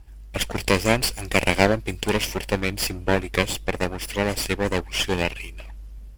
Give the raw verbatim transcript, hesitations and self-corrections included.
Els cortesans encarregaven pintures fortament simbòliques per demostrar la seva devoció a la reina.